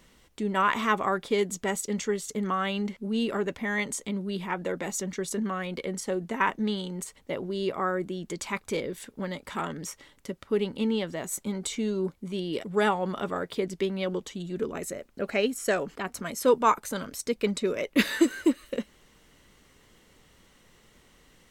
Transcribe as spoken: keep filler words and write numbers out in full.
do not have our kids' best interest in mind. We are the parents and we have their best interest in mind. And so that means that we are the detective when it comes to putting any of this into the realm of our kids being able to utilize it. Okay, so that's my soapbox and I'm sticking to it.